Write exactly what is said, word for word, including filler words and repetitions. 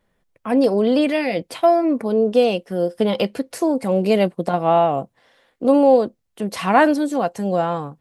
아니, 올리를 처음 본 게 그, 그냥 에프 투 경기를 보다가 너무 좀 잘하는 선수 같은 거야.